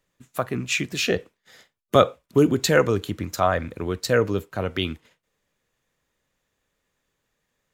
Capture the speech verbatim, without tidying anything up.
fucking shoot the shit. But we're, we're terrible at keeping time, and we're terrible at kind of being